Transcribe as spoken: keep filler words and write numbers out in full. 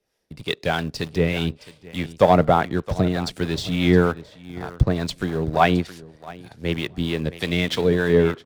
to get done today. You've thought about your plans for this year, uh, plans for your life. Uh, maybe it be in the financial area